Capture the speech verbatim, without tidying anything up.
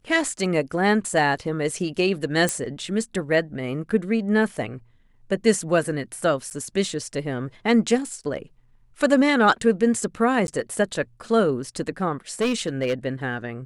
Casting a glance at him as he gave the message, Mister Redmayne could read nothing. But this wasn't itself suspicious to him, and justly, for the man ought to have been surprised at such a close to the conversation they had been having.